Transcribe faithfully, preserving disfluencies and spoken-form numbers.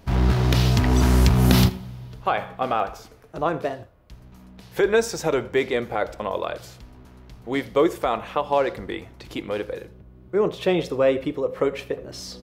Hi, I'm Alex. And I'm Ben. Fitness has had a big impact on our lives. We've both found how hard it can be to keep motivated. We want to change the way people approach fitness.